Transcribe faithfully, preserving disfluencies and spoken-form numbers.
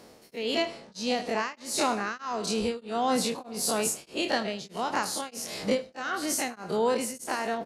feita, dia tradicional de reuniões de comissões e também de votações, deputados e senadores estarão